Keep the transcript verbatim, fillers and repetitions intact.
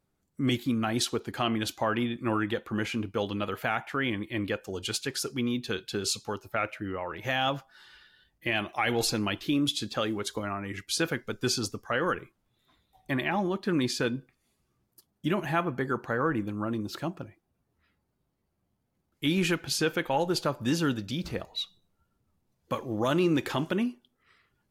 making nice with the Communist Party in order to get permission to build another factory and, and get the logistics that we need to, to support the factory we already have. And I will send my teams to tell you what's going on in Asia Pacific, but this is the priority. And Alan looked at him and he said, you don't have a bigger priority than running this company. Asia Pacific, all this stuff, these are the details. But running the company,